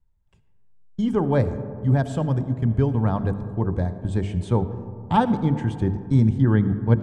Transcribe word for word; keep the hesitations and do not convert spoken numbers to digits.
Either way, you have someone that you can build around at the quarterback position. So I'm interested in hearing what